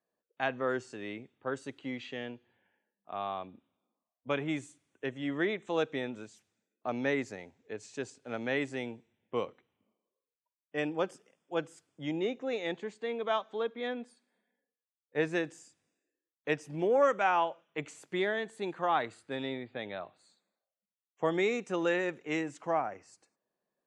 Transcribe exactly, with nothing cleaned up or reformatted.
adversity, persecution. Um, but he's, if you read Philippians, it's amazing. It's just an amazing book. And what's what's uniquely interesting about Philippians is it's it's more about experiencing Christ than anything else. For me, to live is Christ.